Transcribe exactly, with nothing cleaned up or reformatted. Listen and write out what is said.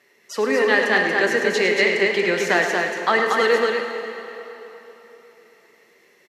Soru yönelten bir gazeteciye de tepki gösterdi. Ayrıntıları